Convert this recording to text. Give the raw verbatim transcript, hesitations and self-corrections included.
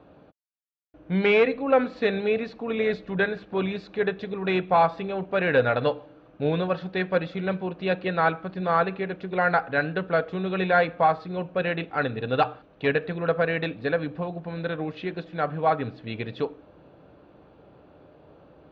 Marykulam saint Mary സ്കൂളിലെ students police കേഡറ്റുകളുടെ passing out parade നടന്നു. മൂന്ന് വർഷത്തെ പരിശീലനം പൂർത്തിയാക്കിയ നാൽപ്പത്തിനാല് കേഡറ്റുകളാണ് രണ്ട് പ്ലാറ്റൂണുകളിലായി പാസിംഗ് ഔട്ട് പരേഡിൽ അണിനിരുന്നത്. കേഡറ്റുകളുടെ പരേഡിൽ ജലവിഭവ വകുപ്പ് മന്ത്രി റോഷി അഗസ്റ്റിൻ അഭിവാദ്യം സ്വീകരിച്ചു.